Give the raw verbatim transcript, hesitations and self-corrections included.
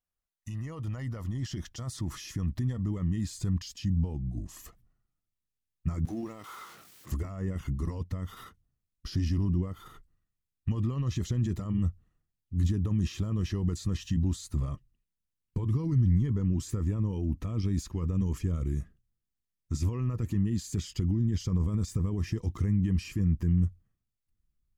I nie od najdawniejszych czasów świątynia była miejscem czci bogów. Na górach, w gajach, grotach, przy źródłach modlono się wszędzie tam, gdzie domyślano się obecności bóstwa. Pod gołym niebem ustawiano ołtarze i składano ofiary. Zwolna takie miejsce szczególnie szanowane stawało się okręgiem świętym,